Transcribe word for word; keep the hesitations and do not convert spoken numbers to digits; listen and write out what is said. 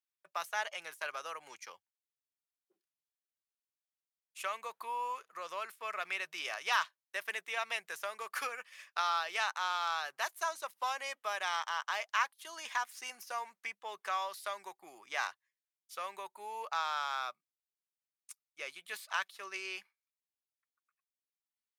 pasar en El Salvador mucho. Son Goku, Rodolfo Ramírez Díaz. Yeah, definitivamente. Son Goku. Uh, yeah, uh, that sounds so funny, but uh, I actually have seen some people call Son Goku. Yeah, Son Goku. Uh, yeah, you just actually